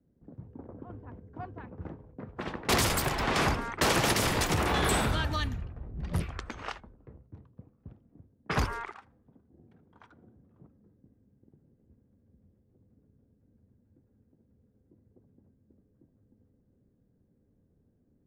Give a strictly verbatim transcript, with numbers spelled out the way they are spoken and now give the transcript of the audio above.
Contact, contact. Got one.